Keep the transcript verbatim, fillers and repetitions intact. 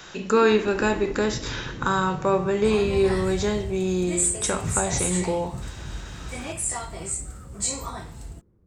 go with a guy because uh, probably you will just be chop fast and go.